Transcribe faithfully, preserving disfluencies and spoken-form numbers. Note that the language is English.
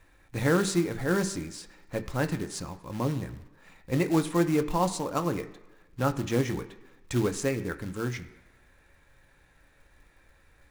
The heresy of heresies had planted itself among them, and it was for the Apostle Eliot, not the Jesuit, to essay their conversion.